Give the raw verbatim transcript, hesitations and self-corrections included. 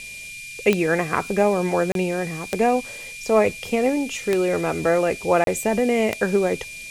a year and a half ago or more than a year and a half ago. So I can't even truly remember like what I said in it or who I